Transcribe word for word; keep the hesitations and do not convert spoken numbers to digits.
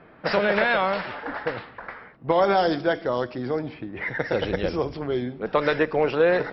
C'en est un, hein. Bon, elle arrive, d'accord, ok, ils ont une fille. C'est génial. Ils ont trouvé une. Le temps de la décongeler.